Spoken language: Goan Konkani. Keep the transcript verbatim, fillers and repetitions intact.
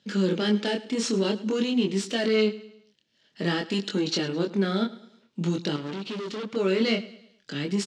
घर बांदतात ती सुवात बरी न्ही दिसता रे. राती थंयच्यान वतना भुतावळी कितें तरी पळयलें काय दिसता.